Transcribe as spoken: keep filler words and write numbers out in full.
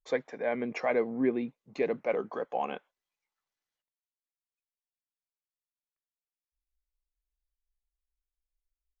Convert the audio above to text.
looks like to them and try to really get a better grip on it.